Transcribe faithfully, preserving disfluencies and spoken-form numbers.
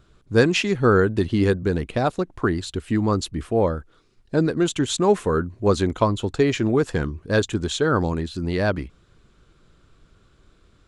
Then she heard that he had been a Catholic priest a few months before, and that Mister Snowford was in consultation with him as to the ceremonies in the abbey.